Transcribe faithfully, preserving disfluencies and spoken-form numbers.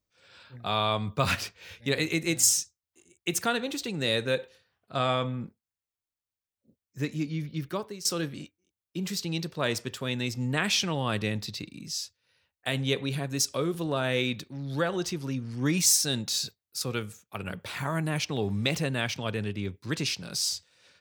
Um, but you know, it, it's it's kind of interesting there that um, that you, you've you've got these sort of interesting interplays between these national identities, and yet we have this overlaid, relatively recent sort of, I don't know, paranational or meta-national identity of Britishness